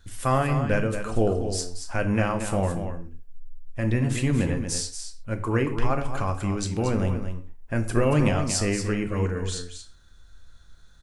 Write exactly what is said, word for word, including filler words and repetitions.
A fine bed of coals had now formed, and in a few minutes a great pot of coffee was boiling and throwing out savory odors.